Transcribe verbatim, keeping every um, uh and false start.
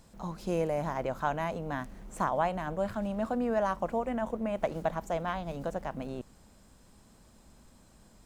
โอเคเลยค่ะเดี๋ยวคราวหน้าอิงมาสาวว่ายน้ำด้วยคราวนี้ไม่ค่อยมีเวลาขอโทษด้วยนะคุณเมย์แต่อิงประทับใจมากยังไงอิงก็จะกลับมาอีก